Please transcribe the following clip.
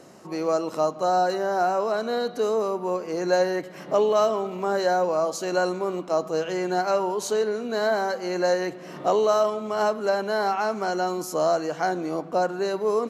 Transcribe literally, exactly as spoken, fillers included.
والخطايا ونتوب إليك. اللهم يا واصل المنقطعين أوصلنا إليك. اللهم هب لنا عملا صالحا يقربنا